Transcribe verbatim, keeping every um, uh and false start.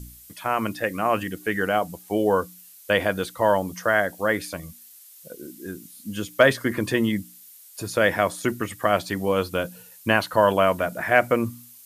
time and technology to figure it out before they had this car on the track racing. It just basically continued to say how super surprised he was that NASCAR allowed that to happen.